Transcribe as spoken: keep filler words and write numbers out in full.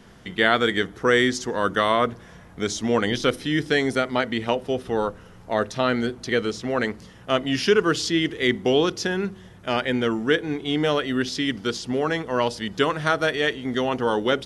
We gather to give praise to our God this morning. Just a few things that might be helpful for our time together this morning. Um, you should have received a bulletin uh, in the written email that you received this morning, or else if you don't have that yet, you can go onto our website.